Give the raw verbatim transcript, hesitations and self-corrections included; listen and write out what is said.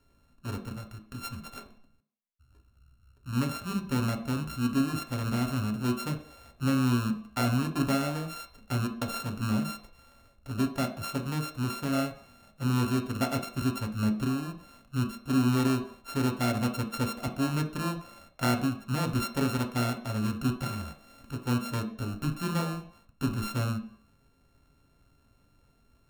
Dnešním tématem týdenních kalendáře na dvojce není ani událost, ani osobnost. Kdy ta osobnost musela měřit čtyřicet dva metrů, mít v průměru široká dvacet šest celá pět metru a být ne bystrozraká, ale je dutá. Dokonce tou dutinou, tu by jsem